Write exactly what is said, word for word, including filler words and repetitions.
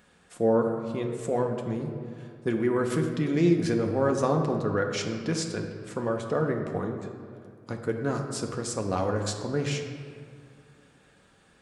For he informed me that we were fifty leagues in a horizontal direction distant from our starting point. I could not suppress a loud exclamation.